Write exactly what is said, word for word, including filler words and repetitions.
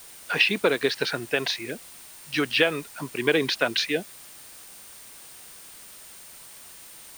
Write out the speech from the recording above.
Així, per aquesta sentència, jutjant en primera instància,